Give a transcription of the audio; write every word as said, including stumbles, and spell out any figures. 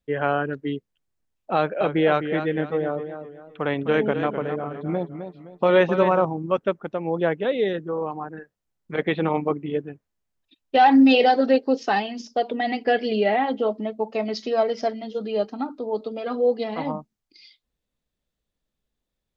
कि यार अभी आ, अभी आखिरी दिन है तो यार थोड़ा एंजॉय करना पड़ेगा आज में। और वैसे तुम्हारा होमवर्क सब खत्म हो गया क्या, ये जो हमारे वेकेशन होमवर्क दिए थे? यार मेरा तो देखो साइंस का तो मैंने कर लिया है, जो अपने को केमिस्ट्री वाले सर ने जो दिया था ना, तो वो तो मेरा हो गया हाँ है। हाँ।